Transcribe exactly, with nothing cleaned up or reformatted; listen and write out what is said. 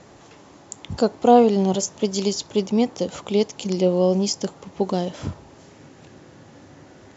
как правильно распределить предметы в клетке для волнистых попугаев